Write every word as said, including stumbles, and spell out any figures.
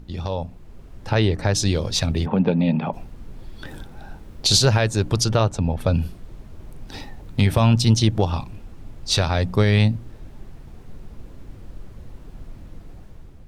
以后，他也开始有想离婚的念头，只是孩子不知道怎么分。女方经济不好，小孩归